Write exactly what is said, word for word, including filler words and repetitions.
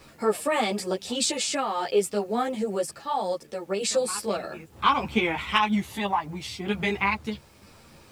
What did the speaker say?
Her friend, Lakeisha Shaw, is the one who was called the racial slur. I don't care how you feel like we should have been acting.